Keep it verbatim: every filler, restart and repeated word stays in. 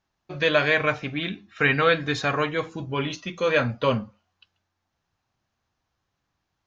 de la Guerra Civil frenó el desarrollo futbolístico de Antón.